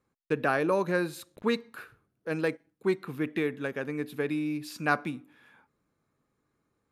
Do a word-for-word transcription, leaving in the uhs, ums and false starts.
The dialogue has quick and like quick witted. Like I think it's very snappy.